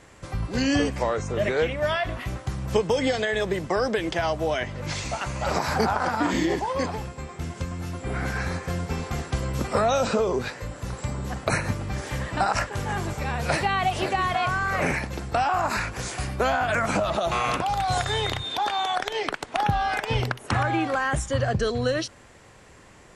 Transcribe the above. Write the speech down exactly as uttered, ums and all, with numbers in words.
So far, so good. A kiddie ride? Put Boogie on there and he'll be Bourbon Cowboy. Oh. Oh, God. You got it, you got it. Ah. Party, party, party. Party lasted a delicious...